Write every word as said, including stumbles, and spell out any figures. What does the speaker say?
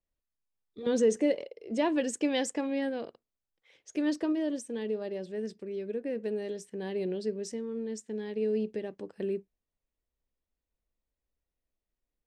No sé, es que ya, pero es que me has cambiado, es que me has cambiado el escenario varias veces, porque yo creo que depende del escenario, ¿no? Si fuese un escenario hiperapocalíptico.